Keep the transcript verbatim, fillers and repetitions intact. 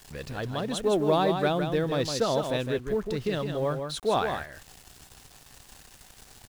I might as well ride round there myself and report to him or Squire.